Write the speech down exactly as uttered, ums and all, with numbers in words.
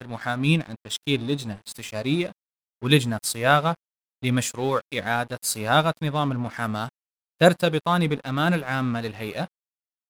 المحامين عن تشكيل لجنة استشارية ولجنة صياغة لمشروع إعادة صياغة نظام المحاماة ترتبطان بالأمانة العامة للهيئة